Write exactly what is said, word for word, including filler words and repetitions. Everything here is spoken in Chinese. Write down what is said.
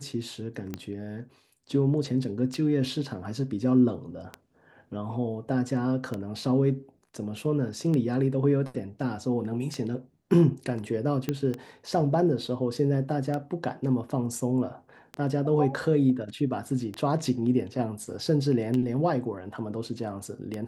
其实感觉就目前整个就业市场还是比较冷的，然后大家可能稍微怎么说呢，心理压力都会有点大，所以我能明显的感觉到，就是上班的时候，现在大家不敢那么放松了，大家都会刻意的去把自己抓紧一点这样子，甚至连连外国人他们都是这样子，连